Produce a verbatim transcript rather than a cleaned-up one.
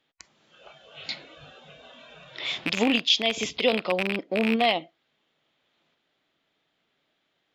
Двуличная сестренка умная.